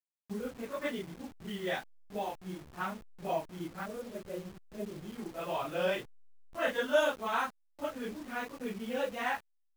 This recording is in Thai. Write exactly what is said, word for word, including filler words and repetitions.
คุณนึกเนี่ยก็เป็นอย่างนี้ทุกทีอ่ะบอกกี่ครั้งบอกกี่ครั้งเรื่องมันเป็นเป็นอย่างนี้อยู่ตลอดเลยเมื่อไหร่จะเลิกวะคนอื่นผู้ชายคนอื่นมีเยอะแยะ